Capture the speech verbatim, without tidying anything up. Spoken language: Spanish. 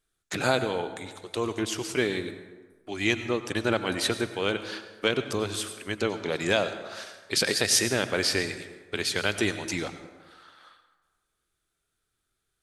Claro, y con todo lo que él sufre, pudiendo, teniendo la maldición de poder ver todo ese sufrimiento con claridad. Esa, esa escena me parece impresionante y emotiva.